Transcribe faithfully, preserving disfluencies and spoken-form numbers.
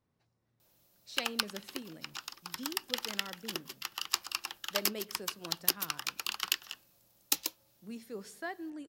Shame is a feeling deep within our being that makes us want to hide. We feel suddenly